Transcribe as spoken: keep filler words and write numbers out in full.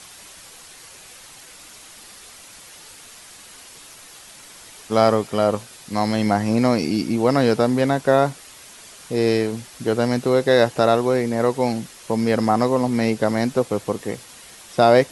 Claro, claro. No me imagino. Y, y bueno, yo también acá, eh, yo también tuve que gastar algo de dinero con, con mi hermano con los medicamentos, pues porque, ¿sabes?